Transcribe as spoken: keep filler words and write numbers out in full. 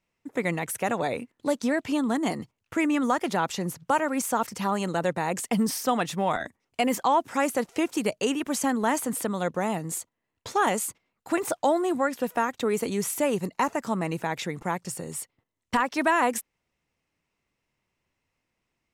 for your next getaway, like European linen, premium luggage options, buttery soft Italian leather bags, and so much more. And is all priced at fifty to eighty percent less than similar brands. Plus, Quince only works with factories that use safe and ethical manufacturing practices. Pack your bags